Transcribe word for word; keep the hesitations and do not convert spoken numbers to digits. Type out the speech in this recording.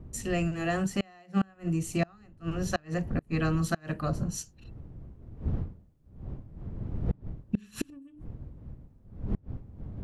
Si la ignorancia es una bendición, entonces a veces prefiero no saber cosas.